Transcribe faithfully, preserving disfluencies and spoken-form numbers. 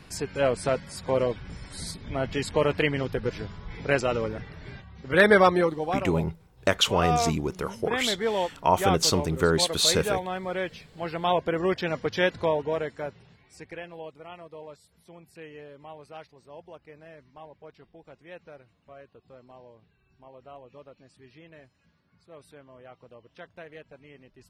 Evo sad skoro, znači skoro tri minute brže. Prezadovoljan. Vreme vam je odgovaralo. Be doing X, Y, and Z with their horse. Often it's something very specific. Možda malo prevruće na početku, ali gore kad se krenulo od vrana dole, sunce je malo zašlo za oblake, ne, malo počeo puhat vjetar, pa eto, to je malo, malo dalo dodatne svježine. Sve u svemu jako dobro. Čak taj vjetar nije niti